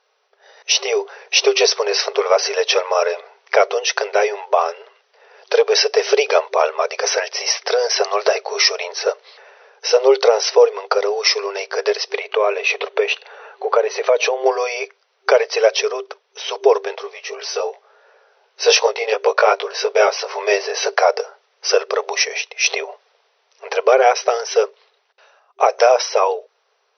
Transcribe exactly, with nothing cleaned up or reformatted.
Știu, știu ce spune Sfântul Vasile cel Mare, că atunci când ai un ban, trebuie să te frigă în palmă, adică să-l ții strâns, să nu-l dai cu ușurință, să nu-l transformi în cărăușul unei căderi spirituale și trupești cu care se face omului care ți l-a cerut supor pentru viciul său. Să-și continue păcatul, să bea, să fumeze, să cadă, să-l prăbușești, știu. Întrebarea asta însă, a da sau